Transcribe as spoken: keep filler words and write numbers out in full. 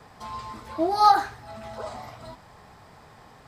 우와.